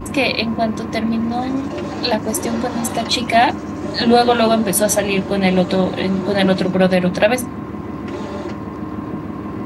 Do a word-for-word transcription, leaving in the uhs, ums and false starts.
Es que en cuanto terminó la cuestión con esta chica, luego, luego empezó a salir con el otro, en- con el otro brother otra vez.